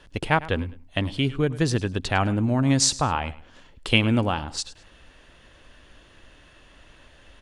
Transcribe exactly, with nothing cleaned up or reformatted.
The captain, and he who had visited the town in the morning as spy, came in the last.